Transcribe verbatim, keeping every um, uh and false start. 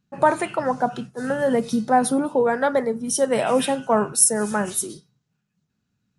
Parte como capitana del equipo azul, jugando a beneficio de Ocean Conservancy.